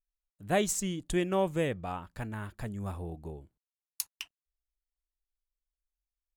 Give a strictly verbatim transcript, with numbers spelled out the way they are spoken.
Thaici twi Novemba kana kanyua hongo.